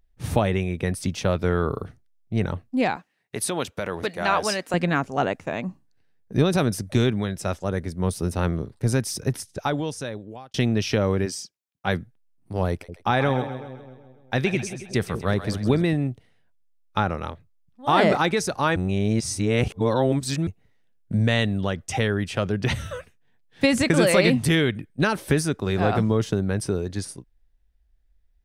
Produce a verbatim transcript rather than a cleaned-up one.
fighting against each other, or, you know. Yeah. It's so much better with but guys. But not when it's like an athletic thing. The only time it's good when it's athletic is most of the time, because it's, it's, I will say, watching the show, it is, I like, I don't, I think it's different, right? Because women, I don't know. I'm, I guess I'm, men like tear each other down. Physically. Because it's like a dude, not physically, oh. like emotionally, mentally, just